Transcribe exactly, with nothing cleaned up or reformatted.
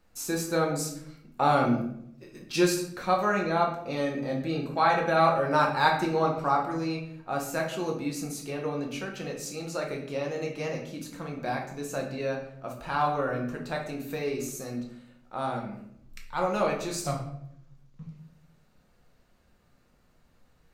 systems um, just covering up and, and being quiet about or not acting on properly uh, sexual abuse and scandal in the church. And it seems like again and again it keeps coming back to this idea of power and protecting face. And um, I don't know, it just...